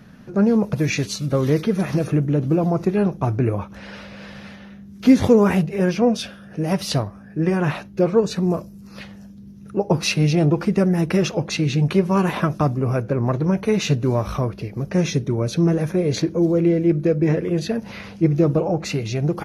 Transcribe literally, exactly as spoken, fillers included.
عطاني ما قدروش يتصداو ليها. كيف حنا في البلاد بلا ماتيريال نقابلوها. كي يدخل واحد ايرجونس العفسه اللي راح ديرو تما الاكسجين، دوك اذا ما كاينش اكسجين كيف راح نقابلو هذا المرض؟ ما كاينش الدواء خوتي، ما كاينش الدواء. تما العفايس الاوليه اللي يبدا بها الانسان يبدا بالاكسجين. دوك